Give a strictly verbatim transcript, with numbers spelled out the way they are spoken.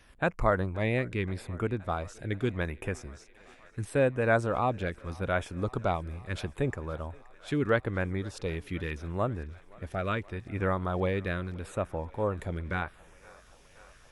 At parting, my aunt gave me some good advice and a good many kisses, and said that as her object was that I should look about me and should think a little, she would recommend me to stay a few days in London, if I liked it, either on my way down into Suffolk or in coming back.